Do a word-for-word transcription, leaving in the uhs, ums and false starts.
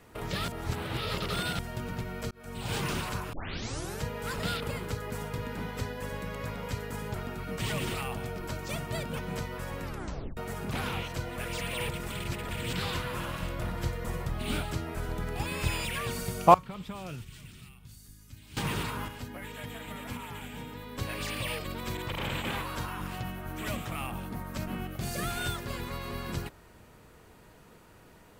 Oh, komm schon!